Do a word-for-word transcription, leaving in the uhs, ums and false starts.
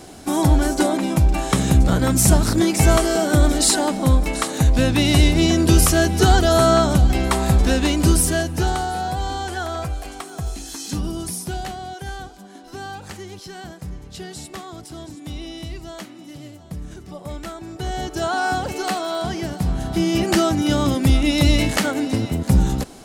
همه دنیا منم سخت میگذره همه شبام. ببین دوست دارم، ببین دوست دارم، دوست دارم وقتی که چشماتو میبندی با من به دردای این دنیا میخندی.